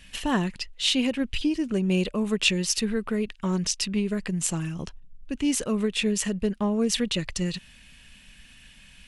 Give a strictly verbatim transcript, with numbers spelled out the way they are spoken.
In fact, she had repeatedly made overtures to her great-aunt to be reconciled, but these overtures had been always rejected.